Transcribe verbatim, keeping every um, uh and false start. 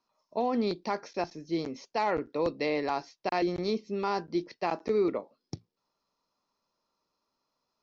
Oni taksas ĝin starto de la stalinisma diktaturo.